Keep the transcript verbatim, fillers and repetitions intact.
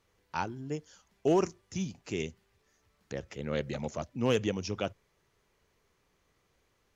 alle ortiche, perché noi abbiamo fatto, noi abbiamo giocato